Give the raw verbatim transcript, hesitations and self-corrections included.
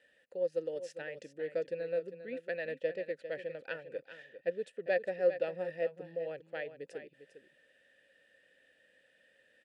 caused the Lord Stein to break out in another brief and energetic expression of anger, at which Rebecca held down her head the more and cried bitterly.